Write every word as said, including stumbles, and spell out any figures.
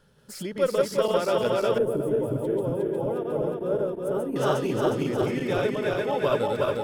Sleeper બસમાં મારા ગંતવ્ય સુધી પહોંચ્યો. સારી હતી, સારી હતી. ત્યારે મને તેનો ભાવ હતો.